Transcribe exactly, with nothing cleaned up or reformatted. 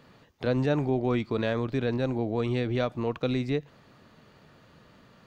रंजन गोगोई को, न्यायमूर्ति रंजन गोगोई है, भी आप नोट कर लीजिए।